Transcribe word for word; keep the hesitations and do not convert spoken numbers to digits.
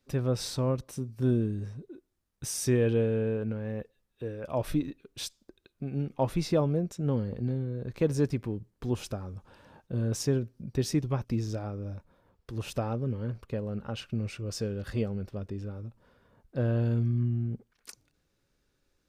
teve a sorte de ser, uh, não é, uh, ofi- oficialmente, não é, não, quer dizer, tipo, pelo Estado, uh, ser, ter sido batizada pelo Estado, não é, porque ela acho que não chegou a ser realmente batizada, um,